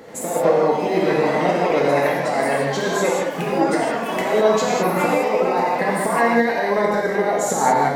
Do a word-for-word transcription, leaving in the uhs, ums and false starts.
Stato chiede da Vincenzo Luca, ha lanciato la campagna e una terra sana.